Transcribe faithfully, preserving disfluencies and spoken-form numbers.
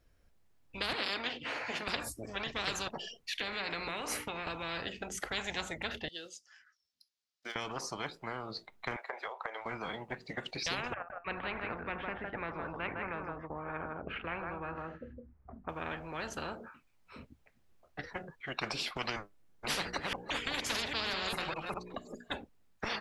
Nein, ich, ich weiß nicht mal, also ich stelle mir eine Maus vor, aber ich finde es crazy, dass sie giftig ist. Ja, da hast du recht, ne? Ich kenne kenn ja auch keine Mäuse eigentlich, die giftig sind. Ja, man denkt, also man stellt sich immer so Insekten oder so vor, oder Schlangen, sowas. Aber Mäuse? Hüte dich vor den.